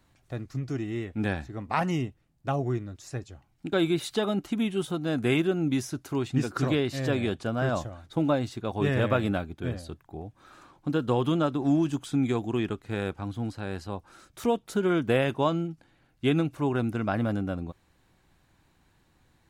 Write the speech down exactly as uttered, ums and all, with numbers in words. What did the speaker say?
된 분들이 네. 지금 많이 나오고 있는 추세죠. 그러니까 이게 시작은 티비조선의 내일은 미스트롯인가 미스트롯. 그게 시작이었잖아요. 네, 그렇죠. 송가인 씨가 거의 네. 대박이 나기도 네. 했었고. 그런데 너도 나도 우후죽순격으로 이렇게 방송사에서 트로트를 내건 예능 프로그램들을 많이 만든다는 거.